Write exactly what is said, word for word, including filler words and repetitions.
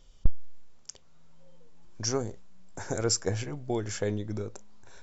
джой расскажи больше анекдот